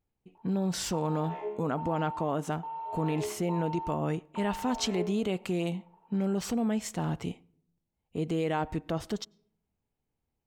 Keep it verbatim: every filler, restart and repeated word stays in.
Non sono una buona cosa. Con il senno di poi era facile dire che non lo sono mai stati. Ed era piuttosto